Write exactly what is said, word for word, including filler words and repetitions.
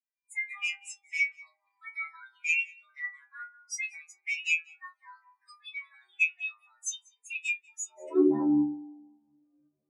在他生气的时候，灰太狼也试着由他打骂，虽然总是吃不到羊，可灰太狼一直没有放弃，坚持不懈的张扬。